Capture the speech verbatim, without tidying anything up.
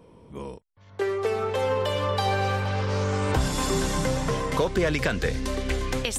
Go. COPE Alicante.